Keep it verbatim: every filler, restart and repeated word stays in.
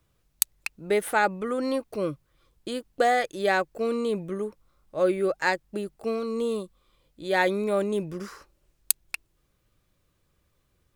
Befablu nikun ikpe yakun niblu oyo akpikun ni yanyon niblu.